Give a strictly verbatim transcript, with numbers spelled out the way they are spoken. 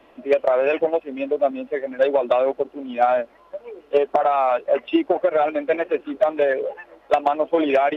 y a través del conocimiento también se genera igualdad de oportunidades eh, para chicos que realmente necesitan de la mano solidaria.